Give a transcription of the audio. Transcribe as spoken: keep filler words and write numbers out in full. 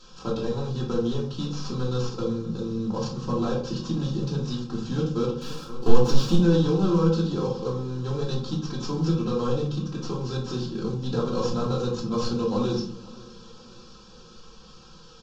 Verdrängung hier bei mir im Kiez, zumindest ähm, im Osten von Leipzig, ziemlich intensiv geführt wird und sich viele junge Leute, die auch ähm, jung in den Kiez gezogen sind oder neu in den Kiez gezogen sind, sich irgendwie damit auseinandersetzen, was für eine Rolle sie